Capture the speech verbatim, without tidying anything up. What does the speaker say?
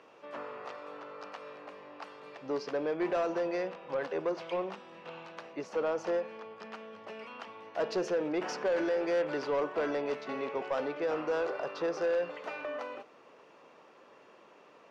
दूसरे में भी डाल देंगे वन टेबल स्पून। इस तरह से अच्छे से मिक्स कर लेंगे, डिसॉल्व कर लेंगे चीनी को पानी के अंदर अच्छे से।